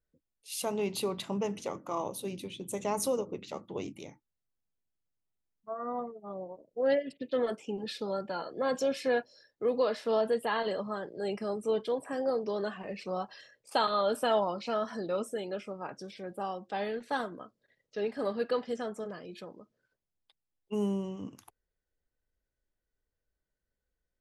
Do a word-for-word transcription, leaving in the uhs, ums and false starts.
相对就成本比较高，所以就是在家做的会比较多一点。哦，我也是这么听说的。那就是如果说在家里的话，那你可能做中餐更多呢，还是说像在网上很流行一个说法，就是叫白人饭嘛？就你可能会更偏向做哪一种呢？嗯，